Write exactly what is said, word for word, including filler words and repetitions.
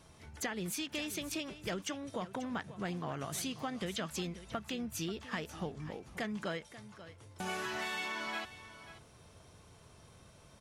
澤連斯基聲稱有中國公民為俄羅斯軍隊作戰，北京指係毫無根據。